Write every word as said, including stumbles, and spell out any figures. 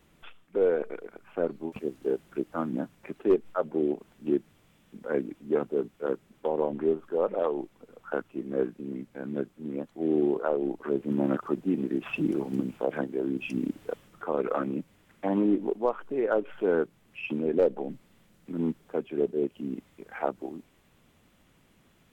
بسربوش بریتانیا که ابو یاد باران روزگار او خطی مردمی مردمیه و او رزمان کدی میرسی و من فرهنگ ویجی کار آنی یعنی وقتی از شنیله بوم من تجربه که هبود